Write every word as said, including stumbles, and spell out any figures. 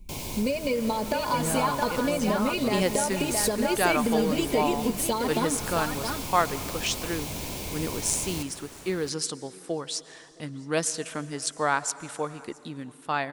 मैं निर्माता आसिया अपने नवे लैपटॉप की समय से डिलीवरी करी उत्साह था। But his gun was hardly pushed through when it was seized with irresistible force and wrested from his grasp before he could even fire.